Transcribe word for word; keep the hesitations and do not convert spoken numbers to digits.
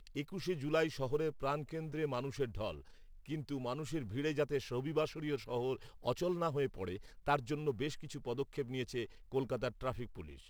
একুশে জুলাই শহরের প্রাণকেন্দ্রে মানুষের ঢল, কিন্তু মানুষের ভিড়ে যাতে রবিবাসরীয় শহর অচল না হয়ে পড়ে তার জন্য বেশ কিছু পদক্ষেপ নিয়েছে কলকাতার ট্রাফিক পুলিশ।